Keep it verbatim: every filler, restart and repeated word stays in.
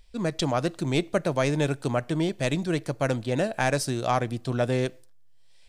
மற்றும் அதற்கு மேற்பட்ட வயதினருக்கு மட்டுமே பரிந்துரைக்கப்படும் என அரசு அறிவித்துள்ளது.